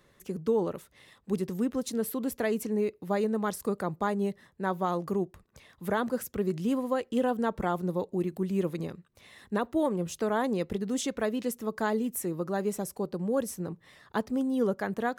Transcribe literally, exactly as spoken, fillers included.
долларов будет выплачено судостроительной военно-морской компании «Навал Групп» в рамках справедливого и равноправного урегулирования. Напомним, что ранее предыдущее правительство коалиции во главе со Скоттом Моррисоном отменило контракт